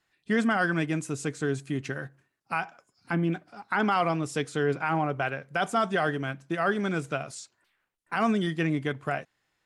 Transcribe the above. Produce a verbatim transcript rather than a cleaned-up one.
Here's my argument against the Sixers' future. I, I mean, I'm out on the Sixers. I don't want to bet it. That's not the argument. The argument is this. I don't think you're getting a good price.